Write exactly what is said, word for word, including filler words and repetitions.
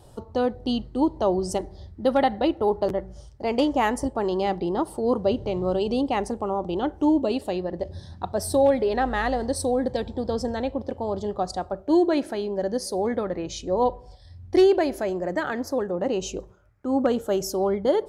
thirty-two thousand divided by total rent. ரெண்டையும் cancel பண்ணீங்க அப்படின்னா four by ten வரும். இதையும் கேன்சல் பண்ணோம் அப்படின்னா two by five வருது. அப்போ sold, ஏன்னா மேலே வந்து sold thirty-two thousand தானே கொடுத்துருக்கோம் ஒரிஜினல் காஸ்ட். அப்போ two by five ங்கிறது sold ஓட ரேஷியோ, three by five ங்கிறது unsold ஓட ratio. two by five sold,